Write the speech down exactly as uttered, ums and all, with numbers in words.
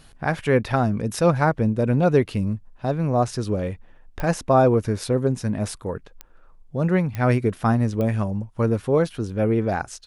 After a time it so happened that another king, having lost his way, passed by with his servants and escort, wondering how he could find his way home, for the forest was very vast.